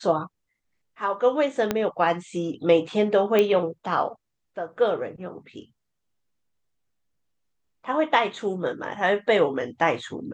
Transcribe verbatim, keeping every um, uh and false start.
抓。好，跟卫生没有关系，每天都会用到的个人用品，它会带出门嘛？它会被我们带出门。